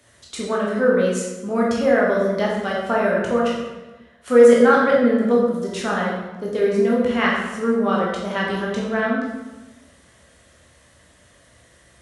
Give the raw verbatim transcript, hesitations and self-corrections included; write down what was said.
to one of her race more terrible than death by fire or torture. For is it not written in the book of the tribe that there is no path through water to the happy hunting ground?